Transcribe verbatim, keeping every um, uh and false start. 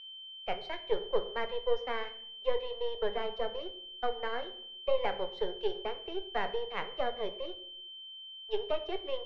Cảnh sát trưởng quận Mariposa, Jeremy Bright cho biết, ông nói, đây là một sự kiện đáng tiếc và bi thảm do thời tiết. Những cái chết liên